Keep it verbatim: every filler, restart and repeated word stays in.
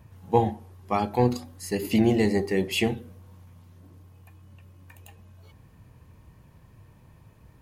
Bon, par contre, c'est fini les interruptions.